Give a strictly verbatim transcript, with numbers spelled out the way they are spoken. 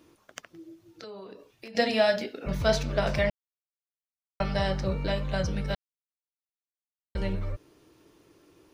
तो इधर ही आज फर्स्ट ब्लॉक है है तो लाइक लाजमी कर देना।